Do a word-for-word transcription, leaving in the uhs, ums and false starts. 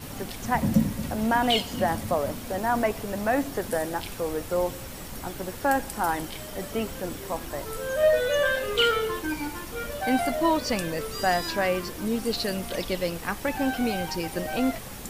to protect and manage their forests. They're now making the most of their natural resource and for the first time a decent profit. In supporting this fair trade, musicians are giving African communities an income